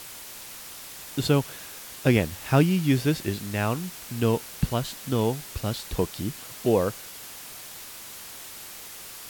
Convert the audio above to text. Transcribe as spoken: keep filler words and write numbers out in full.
So again, how you use this is noun no plus no plus toki, or